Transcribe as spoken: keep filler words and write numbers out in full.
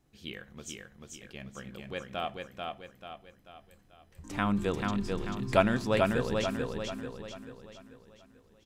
here. Let's here. Let's here. Again, bring the width up, width up, width up, width up, width up. Town Village, Town Village, Gunners Lake, Gunners Lake Village.